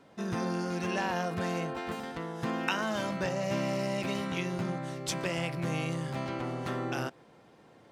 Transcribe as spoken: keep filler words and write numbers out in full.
To love me, I'm begging you to beg me.